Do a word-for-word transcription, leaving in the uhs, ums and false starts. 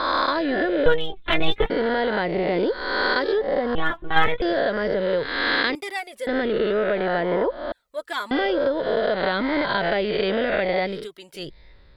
ఆ యుగంలోని అనేక సినిమాల మాదిరిగానే అయోధ్య భారతీయ సమాజంలో అంటరాని జనమని పిలువబడే వాళ్ళలో ఒక అమ్మాయితో ఒక బ్రాహ్మణ అబ్బాయి ప్రేమలో పడడాన్ని చూపించి